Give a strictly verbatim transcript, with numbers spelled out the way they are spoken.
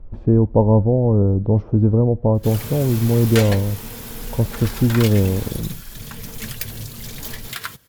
fait auparavant, euh, dont je faisais vraiment pas attention, ils m'ont aidé à construire plusieurs, euh,